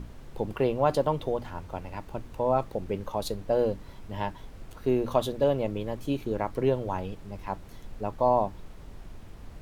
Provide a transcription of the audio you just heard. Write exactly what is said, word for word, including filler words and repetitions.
ผมเกรงว่าจะต้องโทรถามก่อนนะครับเพราะเพราะว่าผมเป็น call center นะฮะคือ call center เนี่ยมีหน้าที่คือรับเรื่องไว้นะครับแล้วก็